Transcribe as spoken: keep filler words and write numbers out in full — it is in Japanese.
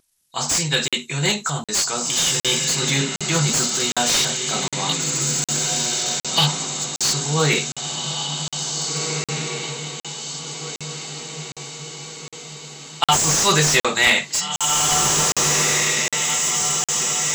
暑いんだって、よねんかんですか、一緒に、その寮にずっといらっしゃったのは。あ、すごい。あ、そ、そうですよね。